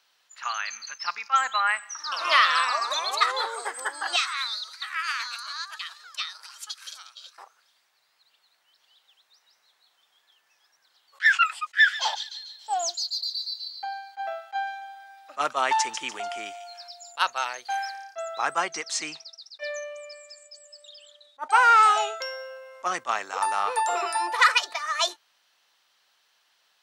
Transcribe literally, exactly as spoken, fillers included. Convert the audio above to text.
Time for Tubby bye-bye. No. No. No. Bye-bye, Tinky Winky. Bye-bye. Bye-bye, Dipsy. Bye-bye. Bye-bye, Laa-Laa. Bye-bye.